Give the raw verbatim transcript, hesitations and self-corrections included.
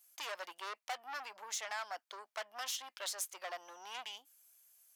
ಅವರಿಗೆ ಪದ್ಮವಿಭೂಷಣ ಮತ್ತು ಪದ್ಮಶ್ರೀ ಪ್ರಶಸ್ತಿಗಳನ್ನು ನೀಡಿ